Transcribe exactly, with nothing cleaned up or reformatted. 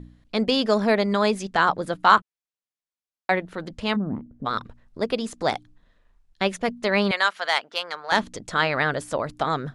and Beagle heard a noise he thought was a fox. Started for the tamarack swamp, lickety-split. I expect there ain't enough of that gingham left to tie around a sore thumb.